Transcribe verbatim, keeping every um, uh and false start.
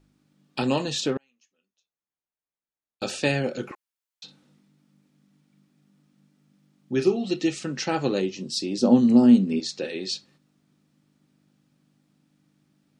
An honest arrangement, a fair agreement. With all the different travel agencies online these days,